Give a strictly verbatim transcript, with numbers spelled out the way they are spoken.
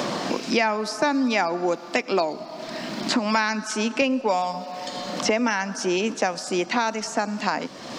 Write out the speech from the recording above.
又新又活的路。從幔子經過，這幔子就是他的身體。